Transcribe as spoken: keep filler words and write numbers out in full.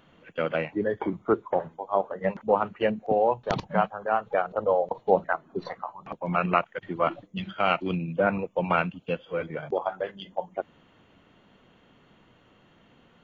เจ้าได้ที่ในศูนย์ฝึกของพวกเขาก็ยังบ่ทันเพียงพอจากการทางด้านการทดลองส่วนการฝึกให้เขาประมาณรัฐก็ถือว่ายังขาดทุนด้านงบประมาณที่จะช่วยเหลือบ่ทันได้มีความ